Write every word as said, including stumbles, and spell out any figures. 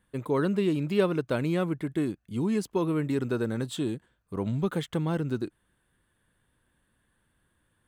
என் குழந்தைய இந்தியாவுல தனியா விட்டுட்டு யுஎஸ் போக வேண்டியிருந்தத நனைச்சு ரொம்ப கஷ்டமா இருந்தது.